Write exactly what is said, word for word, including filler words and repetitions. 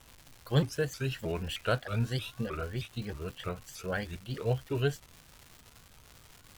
Grundsätzlich wurden Stadtansichten oder wichtige Wirtschaftszweige, die auch Touristen